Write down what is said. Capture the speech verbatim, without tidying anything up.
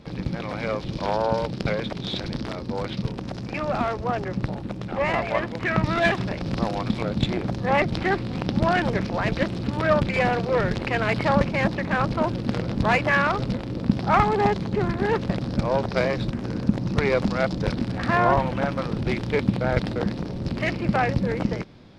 The mental health, all patients sending my voice vote. You are wonderful. No, that is wonderful. Terrific. I'm wonderful at you. That's just wonderful. I'm just thrilled beyond words. Can I tell the Cancer Council right now? Oh, that's terrific. All passed. Three of them wrapped up. The long amendment would be fifty-five thirty. fifty-five thirty-six.